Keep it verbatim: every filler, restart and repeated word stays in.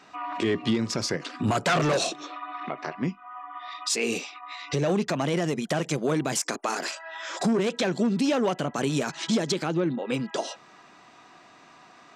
¿Qué piensa hacer? ¡Matarlo! ¿Matarme? Sí, es la única manera de evitar que vuelva a escapar. Juré que algún día lo atraparía y ha llegado el momento.